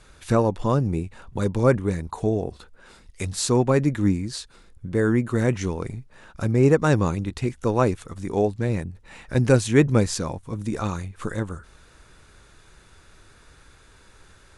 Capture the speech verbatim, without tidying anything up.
fell upon me, my blood ran cold. And so by degrees, very gradually, I made up my mind to take the life of the old man, and thus rid myself of the eye for ever.